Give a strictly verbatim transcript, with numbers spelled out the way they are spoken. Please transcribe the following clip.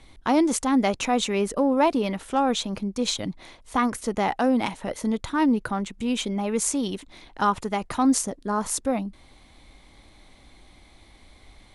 I understand their treasury is already in a flourishing condition thanks to their own efforts and a timely contribution they received after their concert last spring.